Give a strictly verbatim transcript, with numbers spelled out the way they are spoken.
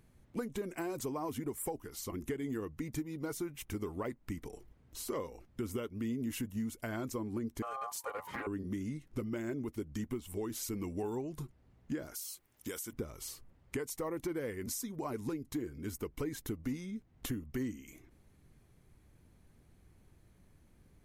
LinkedIn Ads allows you to focus on getting your B two B message to the right people. So, does that mean you should use ads on LinkedIn instead of hiring me, the man with the deepest voice in the world? Yes. Yes, it does. Get started today and see why LinkedIn is the place to be, to be.